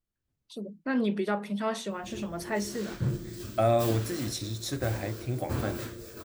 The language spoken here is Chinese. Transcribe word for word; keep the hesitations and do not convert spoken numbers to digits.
是的。那你比较平常喜欢吃什么菜系呢？呃，我自己其实吃的还挺广泛的。